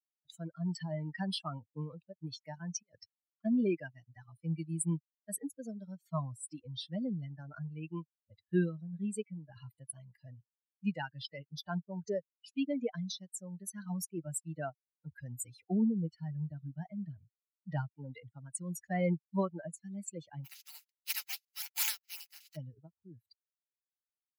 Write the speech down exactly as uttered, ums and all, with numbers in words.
von Anteilen kann schwanken und wird nicht garantiert. Anleger werden darauf hingewiesen, dass insbesondere Fonds, die in Schwellenländern anlegen, mit höheren Risiken behaftet sein können. Die dargestellten Standpunkte spiegeln die Einschätzung des Herausgebers wider und können sich ohne Mitteilung darüber ändern. Daten und Informationsquellen wurden als verlässlich eingestuft, jedoch nicht von unabhängiger Stelle überprüft.